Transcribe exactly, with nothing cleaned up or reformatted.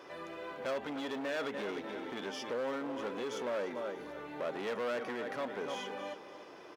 helping you to navigate through the storms of this life by the ever-accurate compass